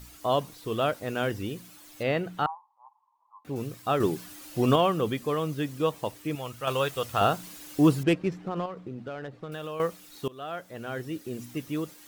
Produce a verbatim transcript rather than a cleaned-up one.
of solar energy N আই নতুন আৰু পুনৰ নৱীকৰণযোগ্য শক্তি মন্ত্ৰালয় তথা উজবেকিস্তানৰ ইণ্টাৰনেশ্যনেলৰ ছ'লাৰ এনাৰ্জি ইনষ্টিটিউট